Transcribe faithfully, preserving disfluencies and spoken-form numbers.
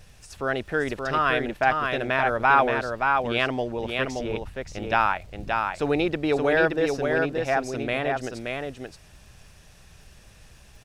for any period for of time. Period in fact, time, within a matter, fact, of, hours, matter of hours, the animal will, the animal will asphyxiate and die. and die. So we need to be aware so of this, and we need to have some management.